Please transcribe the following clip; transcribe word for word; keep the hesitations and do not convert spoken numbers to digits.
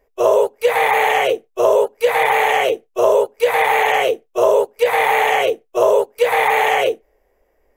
Okay! Okay! Okay! Okay! Okay!